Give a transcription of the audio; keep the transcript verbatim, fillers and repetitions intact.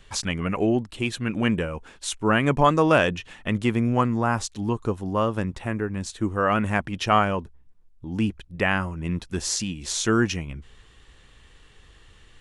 fastening of an old casement window, sprang upon the ledge, and giving one last look of love and tenderness to her unhappy child, leaped down into the sea, surging and